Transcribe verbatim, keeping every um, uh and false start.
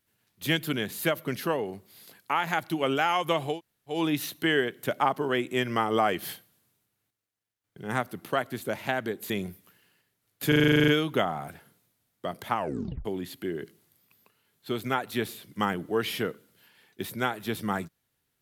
gentleness, self-control, I have to allow the Holy Spirit to operate in my life. And I have to practice the habit thing to God by power of the Holy Spirit. So it's not just my worship. It's not just my